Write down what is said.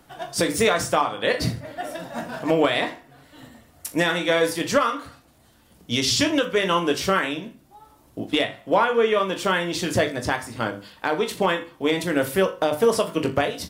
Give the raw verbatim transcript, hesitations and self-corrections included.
So you can see I started it. I'm aware. Now he goes, you're drunk. You shouldn't have been on the train. Yeah, why were you on the train? You should have taken the taxi home. At which point, we enter into a, phil a philosophical debate